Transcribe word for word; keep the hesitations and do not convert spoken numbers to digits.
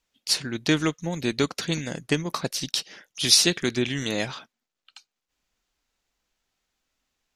Le développement des doctrines démocratiques du siècle des Lumières.